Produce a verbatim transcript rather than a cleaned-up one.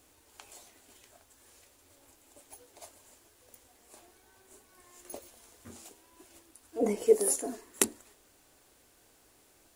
देखिए दोस्तों,